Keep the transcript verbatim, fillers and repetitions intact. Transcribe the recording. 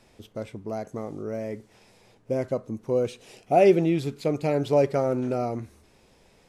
Special Black Mountain rag, back up and push. I even use it sometimes like on um,